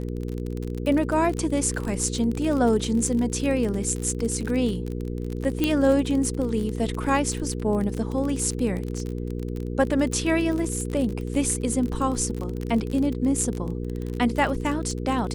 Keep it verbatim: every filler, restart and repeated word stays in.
In regard to this question, theologians and materialists disagree. The theologians believe that Christ was born of the Holy Spirit, but the materialists think this is impossible and inadmissible, and that without doubt